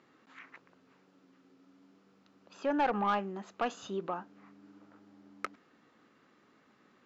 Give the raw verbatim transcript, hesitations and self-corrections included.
Все нормально, спасибо.